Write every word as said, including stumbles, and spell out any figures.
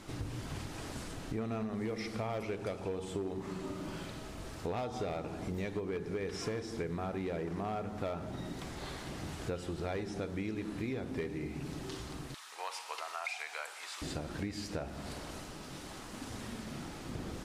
I ona nam još kaže kako su Lazar i njegove dve sestre, Marija i Marta, da su zaista bili prijatelji Gospoda našega Isusa Hrista.